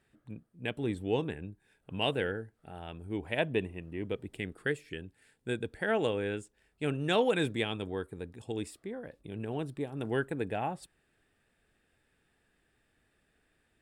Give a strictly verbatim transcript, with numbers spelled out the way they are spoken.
Nepalese woman, a mother um, who had been Hindu but became Christian. The, the parallel is, you know, no one is beyond the work of the Holy Spirit. You know, no one's beyond the work of the gospel.